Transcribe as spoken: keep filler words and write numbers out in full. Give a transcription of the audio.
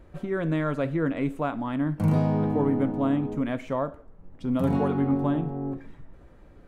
here and there as I hear an A flat minor, the chord we've been playing, to an F sharp, which is another chord that we've been playing.